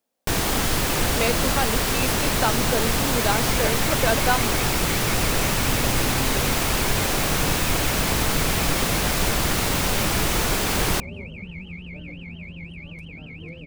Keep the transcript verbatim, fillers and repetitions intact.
ਮੈਂ ਤੁਹਾਨੂੰ ਚੀਜ਼ 'ਤੇ ਕੰਮ ਕਰਨ ਤੋਂ ਨਿਰਾਸ਼ ਕਰਨ ਤੋਂ ਡਰਦਾ ਹਾਂ।